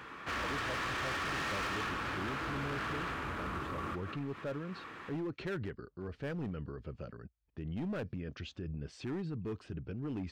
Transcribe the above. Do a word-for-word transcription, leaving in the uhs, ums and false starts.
Others help professionals start living through into the military, find yourself working with veterans. Are you a caregiver or a family member of a veteran? Then you might be interested in a series of books that have been released